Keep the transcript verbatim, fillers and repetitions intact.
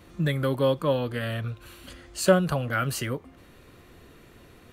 令到嗰個嘅傷痛減少。